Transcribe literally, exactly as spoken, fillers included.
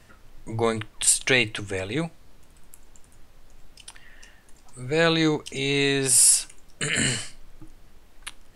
going straight to value. Value is